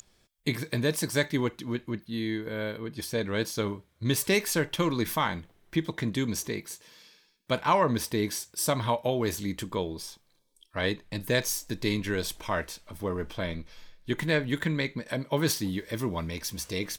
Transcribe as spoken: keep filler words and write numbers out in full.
And that's exactly what what, what you uh, what you said, right? So mistakes are totally fine. People can do mistakes, but our mistakes somehow always lead to goals, right? And that's the dangerous part of where we're playing. You can have you can make obviously you, everyone makes mistakes,